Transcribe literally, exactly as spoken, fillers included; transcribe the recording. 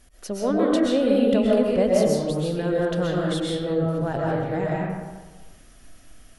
It's a wonder to me you don't get bed sores the amount of time you spend on a flat iron bath.